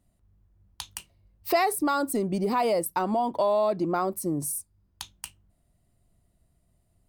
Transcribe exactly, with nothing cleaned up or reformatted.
First mountain be the highest among all the mountains.